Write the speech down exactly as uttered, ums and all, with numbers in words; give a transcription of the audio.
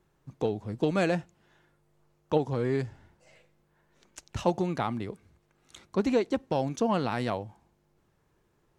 告佢，告咩咧？告佢偷工減料，嗰啲嘅一磅裝嘅奶油